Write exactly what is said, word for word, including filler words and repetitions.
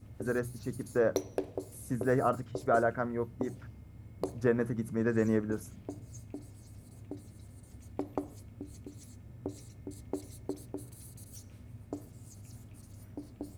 resti çekip de sizle artık hiçbir alakam yok deyip cennete gitmeyi de deneyebilirsin.